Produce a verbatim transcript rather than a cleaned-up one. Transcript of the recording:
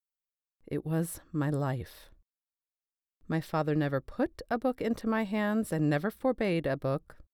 It was my life. My father never put a book into my hands and never forbade a book.